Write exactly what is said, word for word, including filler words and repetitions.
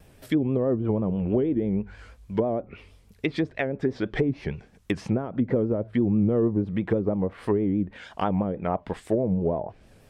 feel nerves when I'm waiting, but it's just anticipation. It's not because I feel nervous because I'm afraid I might not perform well.